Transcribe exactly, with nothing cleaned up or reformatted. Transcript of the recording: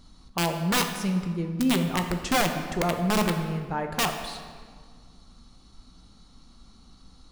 I'll not seem to give thee an opportunity to outnumber me in thy cups.